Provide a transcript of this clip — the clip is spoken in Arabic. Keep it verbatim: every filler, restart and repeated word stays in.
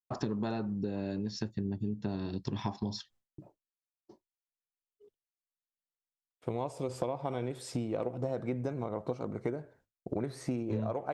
أكتر بلد آه، نفسك إنك أنت تروحها في مصر؟ في مصر الصراحة أنا نفسي أروح دهب جدا، ما جربتهاش قبل كده. ونفسي مم. أروح